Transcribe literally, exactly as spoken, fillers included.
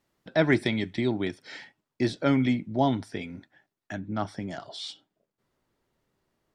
Everything you deal with is only one thing and nothing else.